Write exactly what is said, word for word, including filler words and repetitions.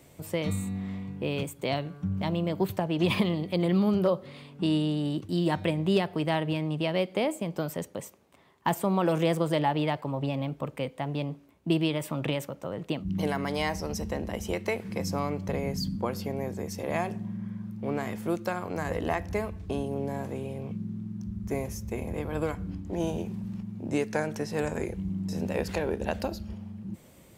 Entonces, este, a, a mí me gusta vivir en, en el mundo y, y aprendí a cuidar bien mi diabetes y entonces pues asumo los riesgos de la vida como vienen porque también vivir es un riesgo todo el tiempo. En la mañana son setenta y siete, que son tres porciones de cereal, una de fruta, una de lácteo y una de, de, este, de verdura. Mi dieta antes era de sesenta y dos carbohidratos.